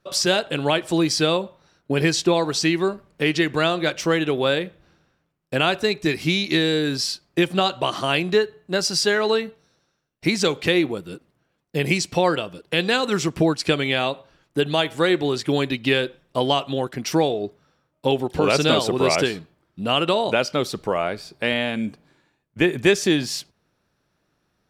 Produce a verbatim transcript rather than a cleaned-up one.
upset, and rightfully so, when his star receiver, A J. Brown, got traded away. And I think that he is, if not behind it necessarily, he's okay with it. And he's part of it. And now there's reports coming out that Mike Vrabel is going to get a lot more control over personnel well, no with his team. Not at all. That's no surprise. And th- this is